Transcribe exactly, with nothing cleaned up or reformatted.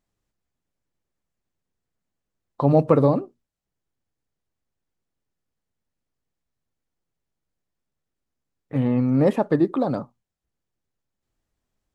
¿Cómo, perdón? En esa película no.